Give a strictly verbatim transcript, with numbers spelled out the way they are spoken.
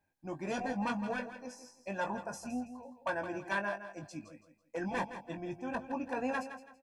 No queremos más muertes en la Ruta cinco Panamericana en Chile. El M O P, el Ministerio de Obras Públicas, debe